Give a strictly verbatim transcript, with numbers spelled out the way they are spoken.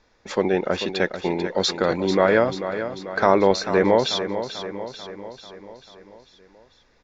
von den Architekten Oscar Niemeyer, Carlos Lemos